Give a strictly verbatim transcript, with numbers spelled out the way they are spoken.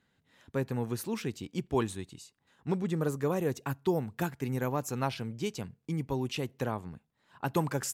Поэтому вы слушайте и пользуйтесь. Мы будем разговаривать о том, как тренироваться нашим детям и не получать травмы. О том, как